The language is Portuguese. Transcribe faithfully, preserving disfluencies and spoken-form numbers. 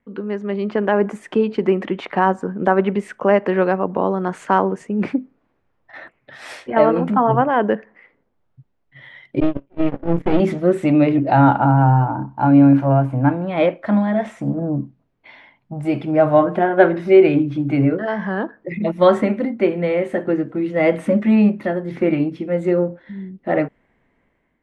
Tudo mesmo, a gente andava de skate dentro de casa, andava de bicicleta, jogava bola na sala, assim. E É ela não muito falava bom. nada. E, e não sei se você, mas a, a, a minha mãe falava assim, na minha época não era assim. Dizer que minha avó me tratava diferente, entendeu? Aham. Minha avó sempre tem, né? Essa coisa com os netos, sempre trata diferente, mas eu, Hum. cara,